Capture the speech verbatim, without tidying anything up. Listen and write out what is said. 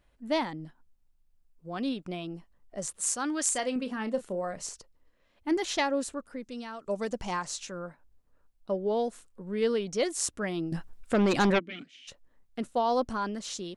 Then, one evening, as the sun was setting behind the forest, and the shadows were creeping out over the pasture, a wolf really did spring from the underbrush and fall upon the sheep